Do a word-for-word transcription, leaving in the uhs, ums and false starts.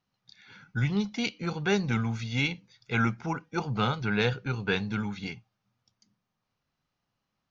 L'unité urbaine de Louviers est le pôle urbain de l'aire urbaine de Louviers.